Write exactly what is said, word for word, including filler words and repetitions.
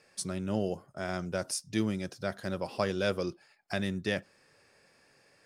and I know um, that's doing it to that kind of a high level and in depth.